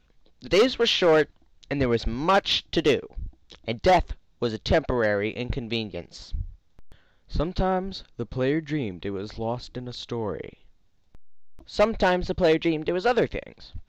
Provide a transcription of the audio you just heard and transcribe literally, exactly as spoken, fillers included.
The days were short, and there was much to do, and death was a temporary inconvenience. Sometimes the player dreamed it was lost in a story. Sometimes the player dreamed it was other things.